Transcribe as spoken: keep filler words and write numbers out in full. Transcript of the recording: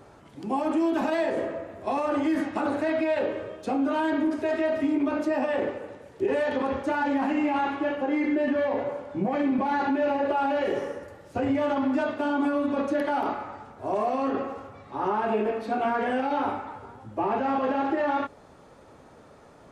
मौजूद है और इस हल्के के चंद्रायन गुट्टे के तीन बच्चे हैं। एक बच्चा यही आपके करीब में जो मोइनबाग में रहता है, सैयद अमजद नाम है उस बच्चे का। और आज इलेक्शन आ गया, बाजा बजाते आप